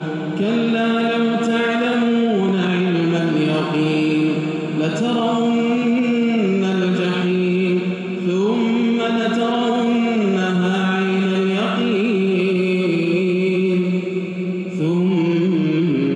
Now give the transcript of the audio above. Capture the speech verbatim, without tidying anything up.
كلا لو تعلمون علم اليقين لترون الجحيم ثم لترونها عين اليقين ثم